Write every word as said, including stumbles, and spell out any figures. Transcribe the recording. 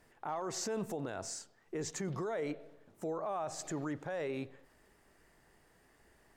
Our sinfulness is too great for us to repay